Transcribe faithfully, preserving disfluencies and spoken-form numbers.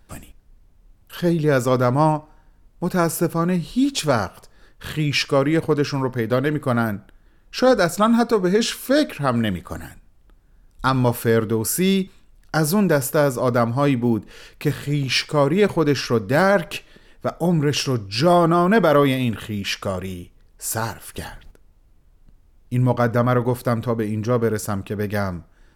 کنیم. خیلی از آدما متاسفانه هیچ وقت خویشکاری خودشون رو پیدا نمی‌کنن، شاید اصلاً حتی بهش فکر هم نمی‌کنن. اما فردوسی از اون دسته از آدم‌هایی بود که خویشکاری خودش رو درک و عمرش رو جانانه برای این خویشکاری صرف کرد. این مقدمه رو گفتم تا به اینجا برسم که بگم